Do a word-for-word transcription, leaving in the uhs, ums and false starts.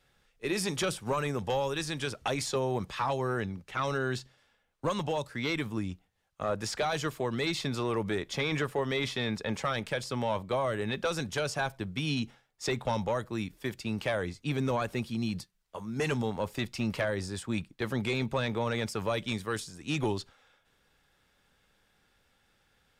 It isn't just running the ball. It isn't just I S O and power and counters. Run the ball creatively. Uh, disguise your formations a little bit. Change your formations and try and catch them off guard. And it doesn't just have to be Saquon Barkley, fifteen carries, even though I think he needs a minimum of fifteen carries this week. Different game plan going against the Vikings versus the Eagles.